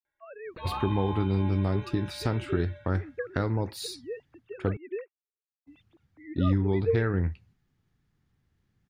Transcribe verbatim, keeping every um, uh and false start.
was promoted in the nineteenth century by Helmholtz, Ewald Hering.